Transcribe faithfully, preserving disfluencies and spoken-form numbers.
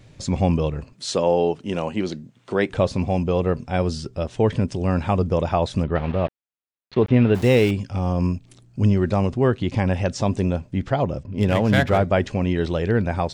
Custom home builder. So, you know, he was a great custom home builder. I was uh, fortunate to learn how to build a house from the ground up. So at the end of the day, um, when you were done with work, you kind of had something to be proud of, you know, exactly. And you drive by twenty years later and the house